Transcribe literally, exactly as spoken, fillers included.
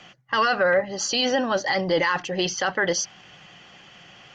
However, his season was ended after he suffered a